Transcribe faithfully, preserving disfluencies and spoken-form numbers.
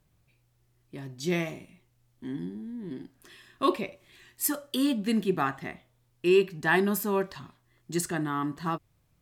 या जय। ओके, सो एक दिन की बात है, एक डायनासोर था जिसका नाम था